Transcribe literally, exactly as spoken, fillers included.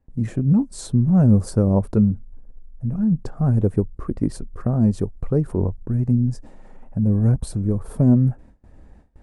You should not smile so often, and I am tired of your pretty surprise, your playful upbraidings, and the raps of your fan.